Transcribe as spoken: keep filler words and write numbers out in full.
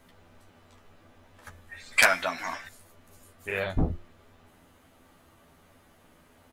Kind of dumb, huh? Yeah.